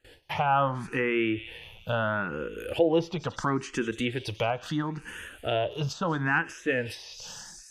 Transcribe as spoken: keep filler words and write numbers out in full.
have a uh, holistic approach to the defensive backfield. Uh, and so in that sense,